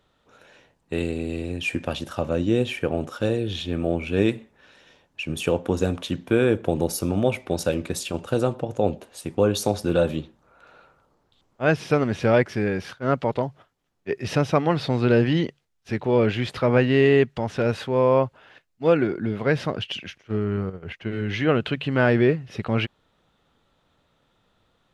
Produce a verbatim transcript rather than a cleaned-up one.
Et je suis parti travailler, je suis rentré, j'ai mangé, je me suis reposé un petit peu et pendant ce moment, je pense à une question très importante. C'est quoi le sens de la vie? Ouais, c'est ça, non, mais c'est vrai que c'est c'est très important. Et, et sincèrement, le sens de la vie, c'est quoi? Juste travailler, penser à soi. Moi, le, le vrai sens, je te, je te- je te jure, le truc qui m'est arrivé, c'est quand j'ai